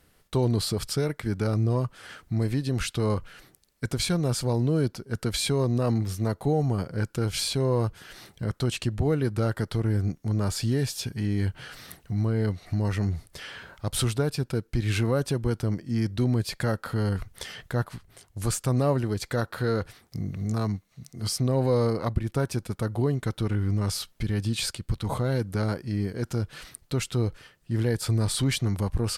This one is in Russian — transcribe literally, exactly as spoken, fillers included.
тонуса в церкви, да, но мы видим, что это все нас волнует, это все нам знакомо, это все точки боли, да, которые у нас есть, и мы можем обсуждать это, переживать об этом и думать, как, как восстанавливать, как нам снова обретать этот огонь, который у нас периодически потухает, да, и это то, что является насущным, вопрос